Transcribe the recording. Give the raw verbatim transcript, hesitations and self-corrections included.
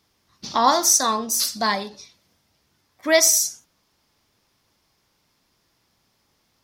All songs by Chris